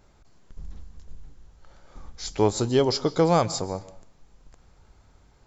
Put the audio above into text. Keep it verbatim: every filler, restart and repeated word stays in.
что за девушка казанцева